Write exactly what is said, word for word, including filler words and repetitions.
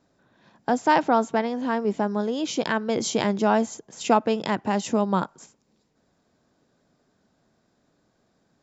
aside from spending time with family she admits she enjoys shopping at petrol marts